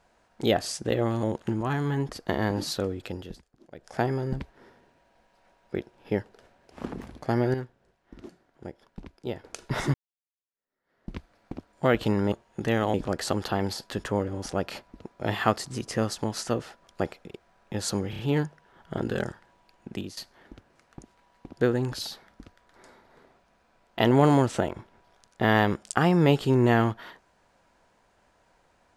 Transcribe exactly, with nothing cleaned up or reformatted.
Yes, they're all environment, and so you can just like climb on them. Wait, here. Climb on them. Like, yeah. Or you can make, there are like sometimes tutorials like uh, how to detail small stuff. Like, there's somewhere here, under these buildings. And one more thing. Um, I'm making now